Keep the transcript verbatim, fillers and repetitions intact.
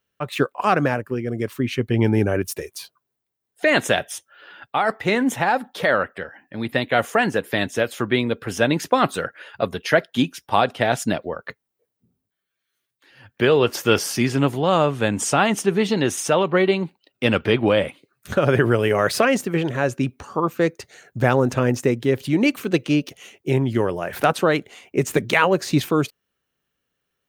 you're automatically going to get free shipping in the United States. Fansets. Our pins have character, and we thank our friends at Fansets for being the presenting sponsor of the Trek Geeks Podcast Network. Bill, it's the season of love, and Science Division is celebrating in a big way. Oh, they really are. Science Division has the perfect Valentine's Day gift, unique for the geek in your life. That's right. It's the galaxy's first